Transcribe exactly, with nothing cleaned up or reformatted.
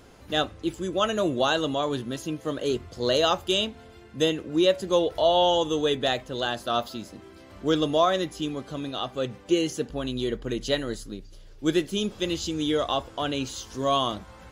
Now, if we want to know why Lamar was missing from a playoff game, then we have to go all the way back to last offseason, where Lamar and the team were coming off a disappointing year, to put it generously, with the team finishing the year off on a strong